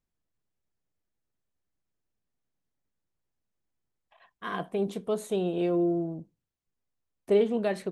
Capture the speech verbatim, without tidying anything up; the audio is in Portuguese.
Ah, tem tipo assim, eu. Três lugares que eu